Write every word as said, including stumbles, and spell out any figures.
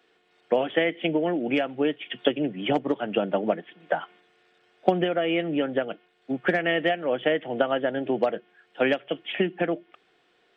러시아의 침공을 우리 안보에 직접적인 위협으로 간주한다고 말했습니다. 폰데어 라이엔 위원장은 우크라이나에 대한 러시아의 정당하지 않은 도발은 전략적 실패로